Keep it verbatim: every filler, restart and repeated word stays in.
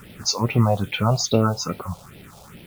Its automated turnstiles are